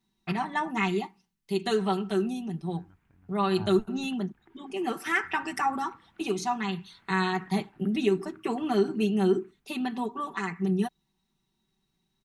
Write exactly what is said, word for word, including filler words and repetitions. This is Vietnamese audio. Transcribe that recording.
đó lâu ngày á thì từ vựng tự nhiên mình thuộc, rồi À, tự nhiên mình luôn cái ngữ pháp trong cái câu đó. Ví dụ sau này à, ví dụ có chủ ngữ vị ngữ thì mình thuộc luôn, à mình nhớ